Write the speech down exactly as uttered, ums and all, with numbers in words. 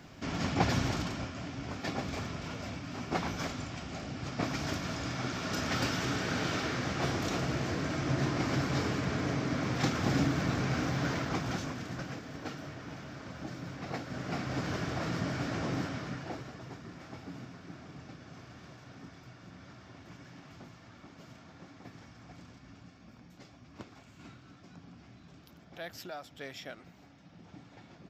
Tesla station.